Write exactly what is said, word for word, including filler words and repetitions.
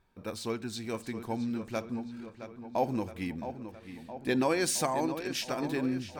Das sollte sich auf den kommenden Platten auch noch geben. Der neue Sound entstand in